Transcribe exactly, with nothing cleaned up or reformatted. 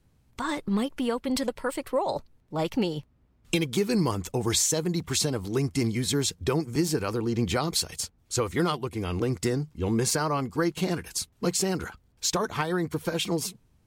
but might be open to the perfect role, like me. In a given month, over seventy percent of LinkedIn users don't visit other leading job sites. So if you're not looking on LinkedIn, you'll miss out on great candidates like Sandra. Start hiring professionals